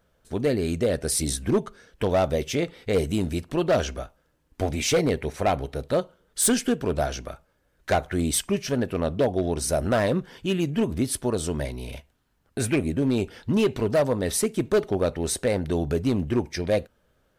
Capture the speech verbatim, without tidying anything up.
Споделя идеята си с друг, това вече е един вид продажба. Повишението в работата също е продажба, както и изключването на договор за наем или друг вид споразумение. С други думи, ние продаваме всеки път, когато успеем да убедим друг човек